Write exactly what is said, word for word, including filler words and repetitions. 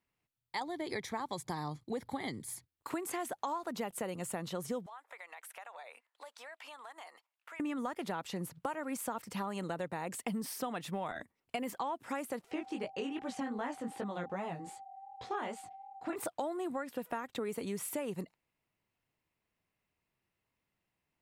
Elevate your travel style with Quince. Quince has all the jet-setting essentials you'll want for your next getaway, like European linen, premium luggage options, buttery soft Italian leather bags, and so much more. And is all priced at fifty to eighty percent less than similar brands. Plus, Quince only works with factories that use safe and